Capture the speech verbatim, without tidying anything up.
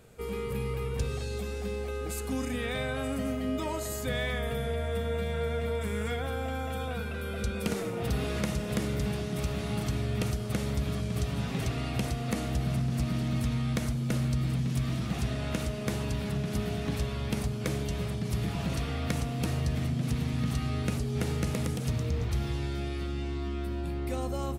escurriéndose. Cada